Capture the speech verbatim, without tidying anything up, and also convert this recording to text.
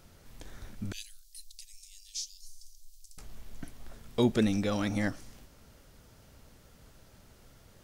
better at getting the initial opening going here.